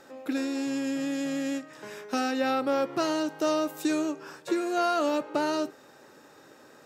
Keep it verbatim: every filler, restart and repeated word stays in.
I am a part of you, you are a part